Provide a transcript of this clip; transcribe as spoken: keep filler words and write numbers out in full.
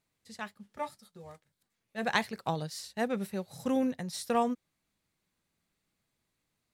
Het is eigenlijk een prachtig dorp. We hebben eigenlijk alles. We hebben veel groen en strand.